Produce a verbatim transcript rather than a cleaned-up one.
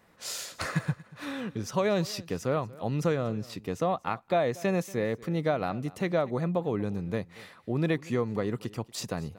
서연 씨께서요, 엄서연 씨께서 아까 에스엔에스에 푸니가 람디 태그하고 햄버거 올렸는데 오늘의 귀여움과 이렇게 겹치다니